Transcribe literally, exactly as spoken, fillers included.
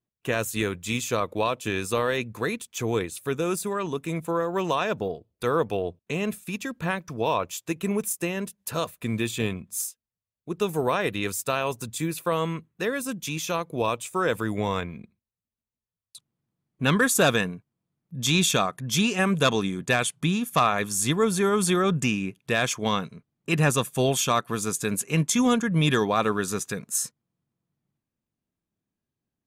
Casio G-Shock watches are a great choice for those who are looking for a reliable, durable, and feature-packed watch that can withstand tough conditions. With a variety of styles to choose from, there is a G-Shock watch for everyone. Number seven. G-Shock G M W B five zero zero zero D one. It has a full shock resistance and two hundred meter water resistance.